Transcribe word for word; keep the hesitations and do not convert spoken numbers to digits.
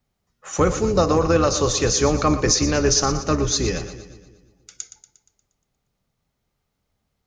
Fue fundador de la Asociación Campesina de Santa Lucía.